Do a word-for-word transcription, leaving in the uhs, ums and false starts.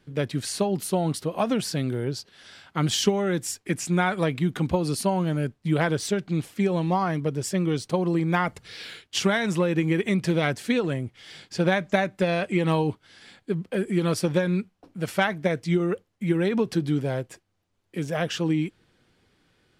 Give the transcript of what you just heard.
that you've sold songs to other singers, I'm sure it's it's not like you compose a song and it, you had a certain feel in mind, but the singer is totally not translating it into that feeling. So that that uh, you know, uh, you know. So then the fact that you're you're able to do that is actually